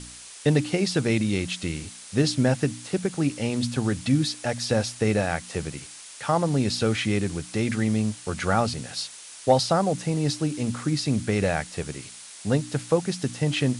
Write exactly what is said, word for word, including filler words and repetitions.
In the case of A D H D, this method typically aims to reduce excess theta activity, commonly associated with daydreaming or drowsiness, while simultaneously increasing beta activity, linked to focused attention